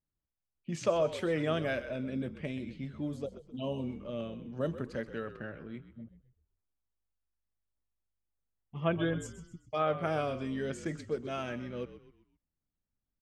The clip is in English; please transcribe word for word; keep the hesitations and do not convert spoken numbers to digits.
He saw Trae Young at and in the paint. He who's like a known um, rim protector apparently. one hundred sixty-five pounds and you're a six foot nine. You know,